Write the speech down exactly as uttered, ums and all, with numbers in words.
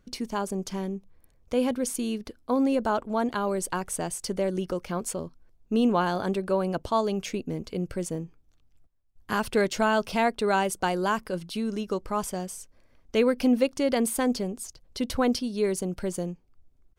two thousand ten, they had received only about one hour's access to their legal counsel, meanwhile undergoing appalling treatment in prison. After a trial characterized by lack of due legal process, they were convicted and sentenced to twenty years in prison.